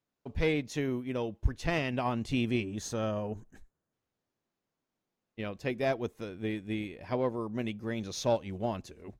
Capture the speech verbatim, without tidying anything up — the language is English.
paid to, you know, pretend on T V, so, you know, take that with the, the, the however many grains of salt you want to.